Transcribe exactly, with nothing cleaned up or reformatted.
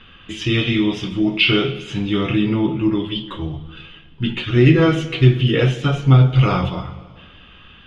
seriozvoĉe sinjorino Ludoviko, mi kredas, ke vi estas malprava.